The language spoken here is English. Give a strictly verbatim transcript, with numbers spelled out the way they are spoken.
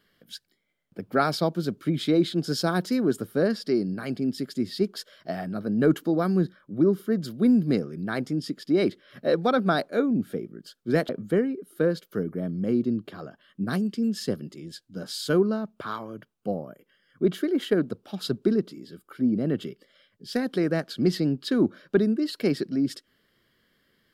The Grasshoppers Appreciation Society was the first in nineteen sixty-six. Uh, another notable one was Wilfrid's Windmill in nineteen sixty-eight. Uh, one of my own favourites was that very first programme made in colour, nineteen seventies, The Solar-Powered Boy, which really showed the possibilities of clean energy. Sadly, that's missing too, but in this case at least,